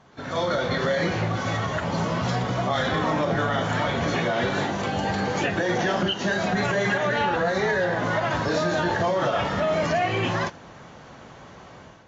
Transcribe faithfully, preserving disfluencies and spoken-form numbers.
Dakota, you ready? All right, we'll move up here around twenty-two, guys. Big jumping ten-speed baby fever right here. This is Dakota.